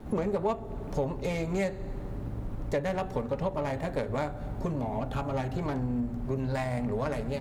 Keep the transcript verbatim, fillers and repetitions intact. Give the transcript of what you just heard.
เหมือนกับว่าผมเองเนี่ยจะได้รับผลกระทบอะไรถ้าเกิดว่าคุณหมอทำอะไรที่มันรุนแรงหรือว่าอะไรเงี้ย